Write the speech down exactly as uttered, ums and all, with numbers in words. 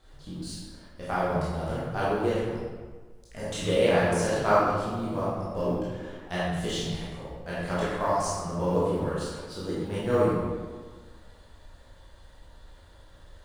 use. If I want another, I will get one. And today I will set about making you up a boat and fishing tackle, and cut a cross on the bow of yours, so that you may know you